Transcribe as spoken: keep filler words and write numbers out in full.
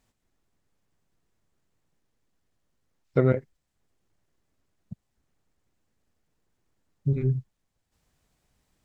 تمام. مم.